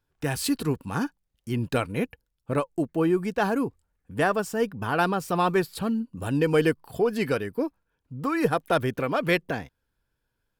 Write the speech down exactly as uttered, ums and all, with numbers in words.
त्यासित रूपमा, इन्टरनेट र उपयोगिताहरू व्यावसायिक भाडामा समावेश छन् भन्ने मैले खोजी गरेको दुई हप्ताभित्रमा भेट्टाएँ।